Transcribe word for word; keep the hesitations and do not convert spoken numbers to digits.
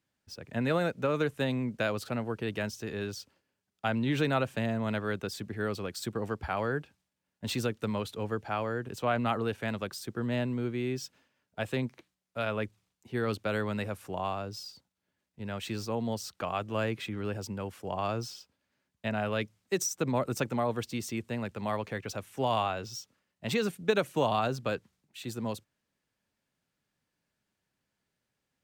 Second. And the only the other thing that was kind of working against it is I'm usually not a fan whenever the superheroes are like super overpowered, and she's like the most overpowered. It's why I'm not really a fan of like Superman movies. I think uh, like heroes better when they have flaws. You know, she's almost godlike. She really has no flaws, and I like it's the Mar- it's like the Marvel versus D C thing. Like the Marvel characters have flaws, and she has a bit of flaws, but she's the most